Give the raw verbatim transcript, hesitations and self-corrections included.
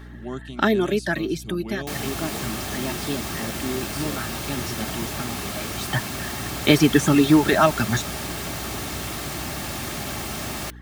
Aino ritari istui teatterin katsomassa ja kieltäytyi Mulan ensinnätuista aloitteista. Esitys oli juuri alkamassa.